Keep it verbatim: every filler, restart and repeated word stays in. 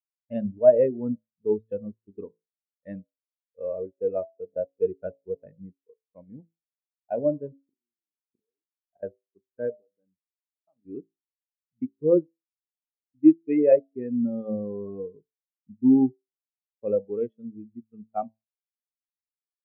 and why I want those channels to grow. And uh, I will tell after that very fast what I need from you. I want them as subscribers and views because this way I can uh, do collaborations with different companies